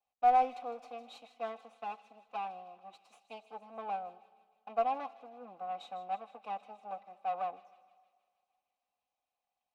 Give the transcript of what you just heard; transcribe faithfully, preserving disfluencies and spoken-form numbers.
My lady told him she felt as that he was dying and wished to speak with him alone, and then I left the room, but I shall never forget his look as I went.